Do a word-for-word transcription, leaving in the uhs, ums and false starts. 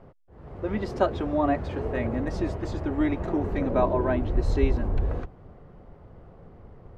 Let me just touch on one extra thing, and this is this is the really cool thing about our range this season.